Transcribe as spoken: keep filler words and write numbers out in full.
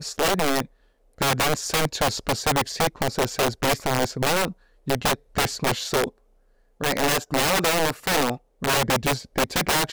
slightly but then set to a specific sequence that says based on this amount you get this much soap, right? And that's now they're in a funnel, right? They just they took action